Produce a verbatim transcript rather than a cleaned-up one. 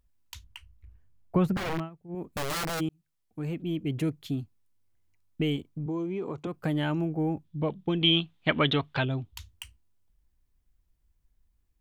kosgal mako e wari o heɓi ɓe jokki ɓe bo wi o tokka nyamugo baɓɓundi heɓa jokka lau.